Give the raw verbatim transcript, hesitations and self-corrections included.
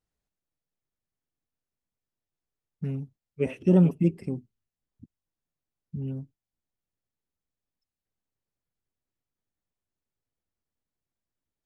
مم. بيحترم فكري. مم.